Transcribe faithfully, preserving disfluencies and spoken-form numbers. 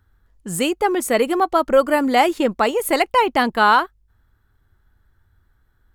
ஜீ தமிழ் சரிகமப ப்ரோகிராம்ல என் பையன் செலக்ட் ஆயிட்டான்க்கா.